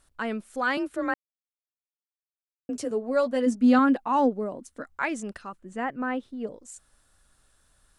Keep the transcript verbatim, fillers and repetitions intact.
I am flying for my to the world that is beyond all worlds, for Eisenkopf is at my heels.